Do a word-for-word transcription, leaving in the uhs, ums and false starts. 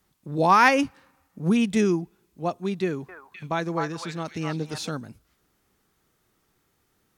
Why we do what we do. And by the way, this is not the end of the sermon.